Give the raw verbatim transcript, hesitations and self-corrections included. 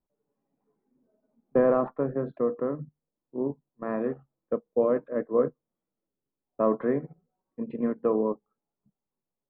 Thereafter his daughter, who married the poet Edward Sodrey, continued the work.